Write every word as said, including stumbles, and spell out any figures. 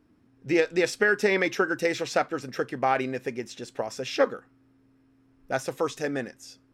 The, the aspartame may trigger taste receptors and trick your body into thinking it's just processed sugar. That's the first ten minutes.